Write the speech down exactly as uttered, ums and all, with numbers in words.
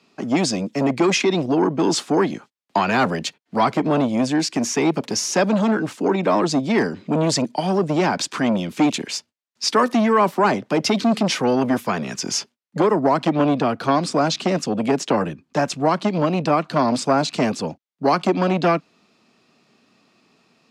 using and negotiating lower bills for you. On average, Rocket Money users can save up to seven hundred forty dollars a year when using all of the app's premium features. Start the year off right by taking control of your finances. Go to rocketmoney.com slash cancel to get started. That's rocketmoney.com slash cancel. rocketmoney dot com